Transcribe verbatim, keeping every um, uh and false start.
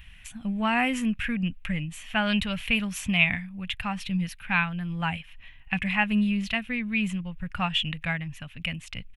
A wise and prudent prince fell into a fatal snare, which cost him his crown and life, after having used every reasonable precaution to guard himself against it.